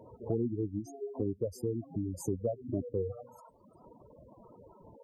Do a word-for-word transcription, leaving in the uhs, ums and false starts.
pour les grévistes, pour les personnes qui se battent contre